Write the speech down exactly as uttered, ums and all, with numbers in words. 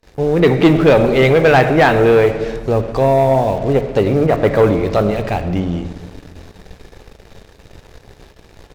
โอ้เดี๋ยวกูกินเผื่อมึงเองไม่เป็นไรทุกอย่างเลยแล้วก็อยากแต่ยังอยากไปเกาหลีตอนนี้อากาศดี